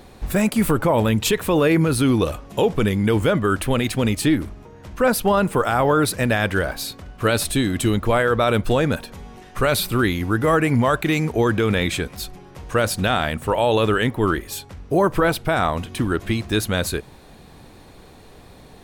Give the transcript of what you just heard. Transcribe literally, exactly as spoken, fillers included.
Thank you for calling Chick-fil-A Missoula, opening November twenty twenty-two. Press one for hours and address. Press two to inquire about employment. Press three regarding marketing or donations. Press nine for all other inquiries, or press pound to repeat this message.